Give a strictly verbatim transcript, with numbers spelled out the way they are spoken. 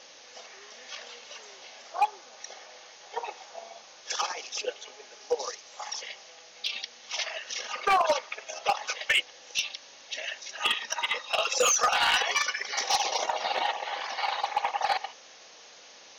I serve to win the glory. No one can stop me. Is it a surprise?